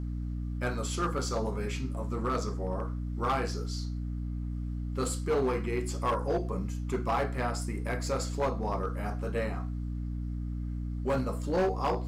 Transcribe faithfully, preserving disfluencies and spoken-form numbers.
and the surface elevation of the reservoir rises. The spillway gates are opened to bypass the excess floodwater at the dam. When the flow out